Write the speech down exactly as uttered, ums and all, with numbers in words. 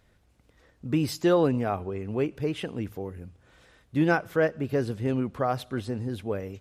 Be still in Yahweh and wait patiently for him. Do not fret because of him who prospers in his way,